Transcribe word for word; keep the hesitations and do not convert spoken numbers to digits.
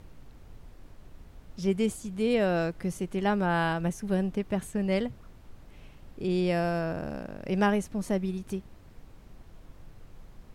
J'ai décidé euh, que c'était là ma, ma souveraineté personnelle et, euh, et ma responsabilité.